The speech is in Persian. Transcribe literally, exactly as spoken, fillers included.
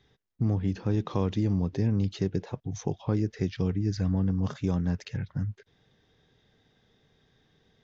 محیطهای کاری مدرنی که به توافقهای تجاری زمان ما خیانت کردند.